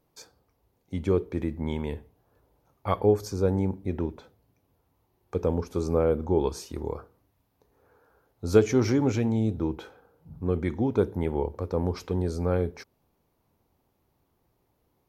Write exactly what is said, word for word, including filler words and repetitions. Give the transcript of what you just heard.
идет перед ними, а овцы за ним идут, потому что знают голос его. За чужим же не идут, но бегут от него, потому что не знают чужого.